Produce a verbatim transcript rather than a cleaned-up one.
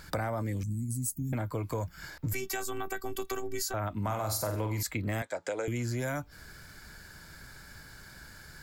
právami už neexistuje, nakoľko víťazom na takomto trhu by sa mala stať logicky nejaká televízia.